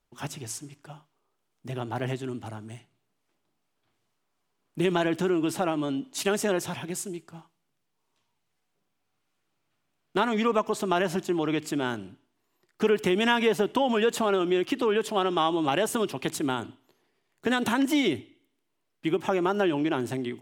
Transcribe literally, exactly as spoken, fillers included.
가지겠습니까? 내가 말을 해주는 바람에 내 말을 들은 그 사람은 신앙생활을 잘 하겠습니까? 나는 위로받고서 말했을지 모르겠지만 그를 대면하기 위해서 도움을 요청하는 의미로 기도를 요청하는 마음은 말했으면 좋겠지만 그냥 단지 비겁하게 만날 용기는 안 생기고